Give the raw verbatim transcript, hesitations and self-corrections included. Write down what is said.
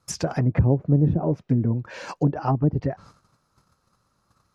eine kaufmännische Ausbildung und arbeitete